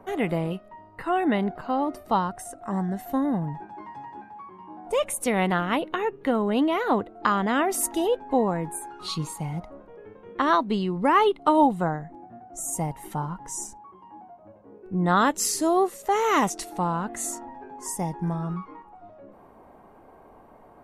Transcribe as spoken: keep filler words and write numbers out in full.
Saturday, Carmen called Fox on the phone. "Dexter and I are going out on our skateboards," she said. "I'll be right over," said Fox. "Not so fast, Fox," said Mom.